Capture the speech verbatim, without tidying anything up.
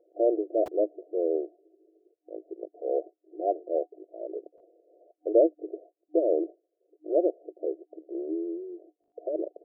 Time is not necessary, answered Nicole, not at all confounded. And as to the stone, let us suppose it to be Comet.